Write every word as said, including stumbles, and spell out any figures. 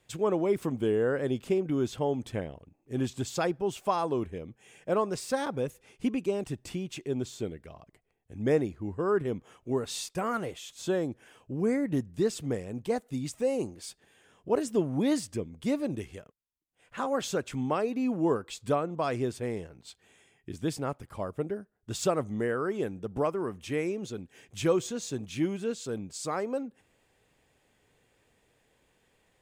went away from there, and he came to his hometown, and his disciples followed him. And on the Sabbath, he began to teach in the synagogue. And many who heard him were astonished, saying, "Where did this man get these things? What is the wisdom given to him? How are such mighty works done by his hands? Is this not the carpenter, the son of Mary, and the brother of James, and Joseph, and Judas, and Simon?"